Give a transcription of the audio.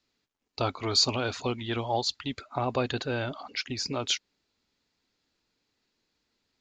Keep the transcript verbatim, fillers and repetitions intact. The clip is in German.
Da größere Erfolg jedoch ausblieb, arbeitete er anschließend als